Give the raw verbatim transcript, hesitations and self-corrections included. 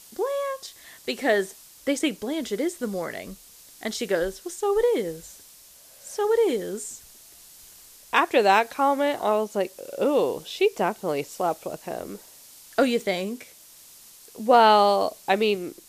Blanche, because they say, Blanche, it is the morning. And she goes, well, so it is. So it is. After that comment, I was like, oh, she definitely slept with him. Oh, you think? Well, I mean,